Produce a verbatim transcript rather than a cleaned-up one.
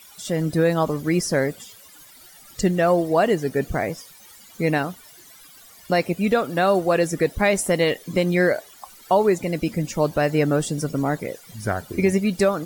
and doing all the research to know what is a good price, you know? Like, if you don't know what is a good price, then it then you're always going to be controlled by the emotions of the market. Exactly. Because if you don't